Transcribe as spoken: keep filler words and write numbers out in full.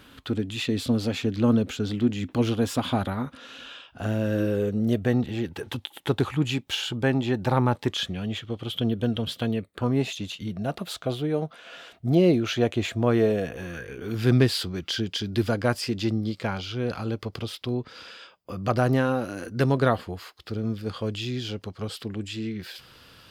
które dzisiaj są zasiedlone przez ludzi, pożre Sahara, nie będzie, to, to tych ludzi przybędzie dramatycznie. Oni się po prostu nie będą w stanie pomieścić i na to wskazują nie już jakieś moje wymysły czy, czy dywagacje dziennikarzy, ale po prostu badania demografów, w którym wychodzi, że po prostu ludzi